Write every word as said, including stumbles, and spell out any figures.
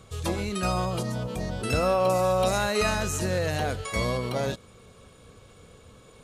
פינוס לא היה זה הכובע